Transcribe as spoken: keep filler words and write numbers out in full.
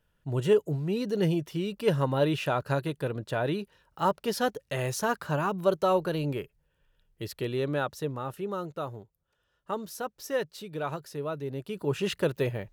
मुझे उम्मीद नहीं थी कि हमारी शाखा के कर्मचारी आपके साथ ऐसा खराब बर्ताव करेंगे, इसके लिए मैं आपसे माफी मांगता हूँ। हम सबसे अच्छी ग्राहक सेवा देने की कोशिश करते हैं।